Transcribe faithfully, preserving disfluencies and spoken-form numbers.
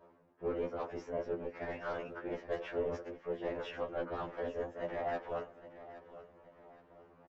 Police officers will be carrying out increased patrols to project a stronger ground presence at the airport.